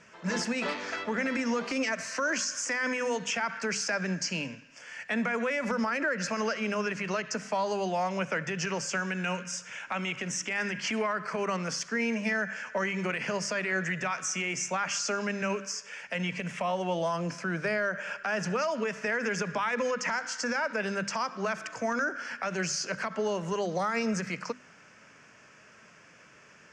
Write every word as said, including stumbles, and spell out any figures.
This week, we're going to be looking at First Samuel chapter seventeen. And by way of reminder, I just want to let you know that if you'd like to follow along with our digital sermon notes, um, you can scan the Q R code on the screen here, or you can go to hillsideairdrie.ca slash sermon notes, and you can follow along through there. As well with there, there's a Bible attached to that, that in the top left corner, uh, there's a couple of little lines. If you click